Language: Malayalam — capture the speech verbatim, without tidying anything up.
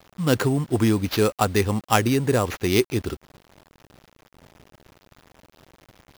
നഖവും ഉപയോഗിച്ച് അദ്ദേഹം അടിയന്തരാവസ്ഥയെ എതിർത്തു.